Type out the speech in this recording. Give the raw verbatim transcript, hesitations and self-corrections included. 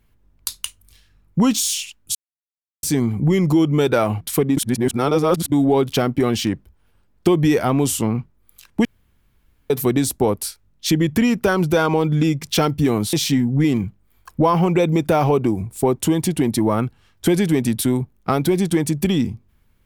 Which person win gold medal for the National World Championship? Tobi Amusun. Which for this sport? She be three times Diamond League champions. She win one hundred meter hurdle for twenty twenty-one, twenty twenty-two, and twenty twenty-three.